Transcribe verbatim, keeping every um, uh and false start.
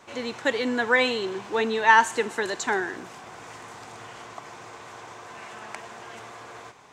Did he put in the rain when you asked him for the turn?